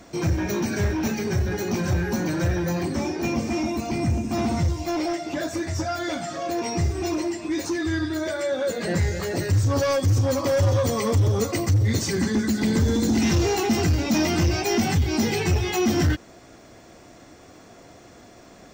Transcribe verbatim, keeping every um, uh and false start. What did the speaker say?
Kesik çayım içilir mi? Soğuk soğuk içilir mi?